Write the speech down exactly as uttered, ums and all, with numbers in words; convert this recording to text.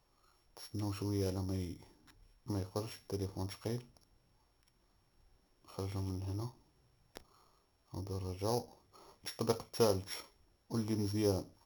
تستناو شويه على ما ما يقرش التليفون ثقيل، خرجوا من هنا ونرجعوا. التطبيق الثالث واللي مزيان